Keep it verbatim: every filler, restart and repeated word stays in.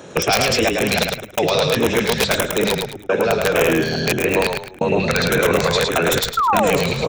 los años se llaman cuando tengo que sacar tiempo para hacer el demo con un respeto a los profesionales.